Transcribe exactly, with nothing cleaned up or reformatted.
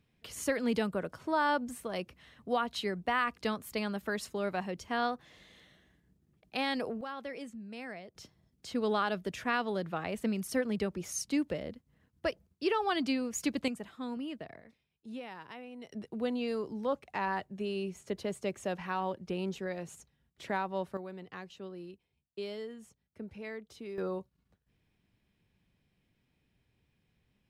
Certainly don't go to clubs, like watch your back, don't stay on the first floor of a hotel. And while there is merit to a lot of the travel advice, I mean, certainly don't be stupid, but you don't want to do stupid things at home either. Yeah, I mean, when you look at the statistics of how dangerous travel for women actually is compared to